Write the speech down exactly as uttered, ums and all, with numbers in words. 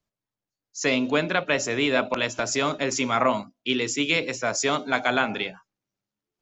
Se encuentra precedida por la estación El Cimarrón y le sigue estación La Calandria.